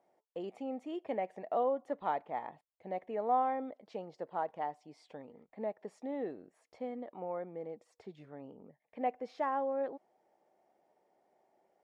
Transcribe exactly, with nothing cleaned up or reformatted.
A T and T connects an ode to podcasts. Connect the alarm, change the podcast you stream. Connect the snooze, ten more minutes to dream. Connect the shower.